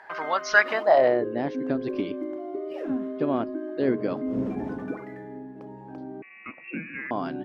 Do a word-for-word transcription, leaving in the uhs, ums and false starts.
For one second, and Nash becomes a key. Come on, there we go. On.